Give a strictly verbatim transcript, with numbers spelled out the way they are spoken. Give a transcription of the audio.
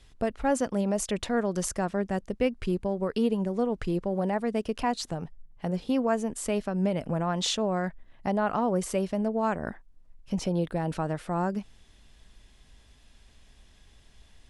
But presently Mister Turtle discovered that the big people were eating the little people whenever they could catch them, and that he wasn't safe a minute when on shore, and not always safe in the water," continued Grandfather Frog.